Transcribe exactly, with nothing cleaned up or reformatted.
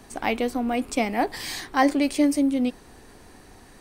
items on my channel. All collections and unique